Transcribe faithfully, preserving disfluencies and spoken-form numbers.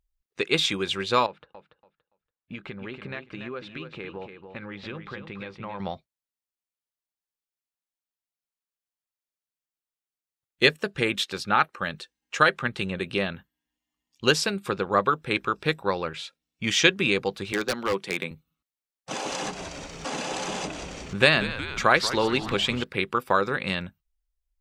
The issue is resolved. You can reconnect the U S B cable and resume printing as normal. If the page does not print, try printing it again. Listen for the rubber paper pick rollers. You should be able to hear them rotating. Then, try slowly pushing the paper farther in